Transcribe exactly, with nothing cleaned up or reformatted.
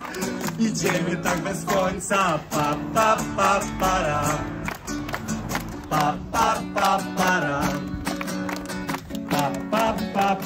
Idziemy tak bez końca, pa pa pa para, pa pa pa para, pa pa pa